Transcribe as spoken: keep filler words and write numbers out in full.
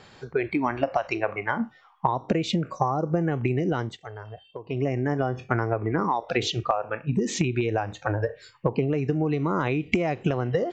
Twenty ஒன்ல பார்த்தீங்க அப்படின்னா ஆப்ரேஷன் கார்பன் அப்படின்னு லான்ச் பண்ணாங்க. ஓகேங்களா, என்ன லான்ச் பண்ணாங்க அப்படின்னா ஆப்ரேஷன் கார்பன். இது சிபிஐ லான்ச் பண்ணது. ஓகேங்களா, இது மூலிமா ஐடி ஆக்டில் வந்து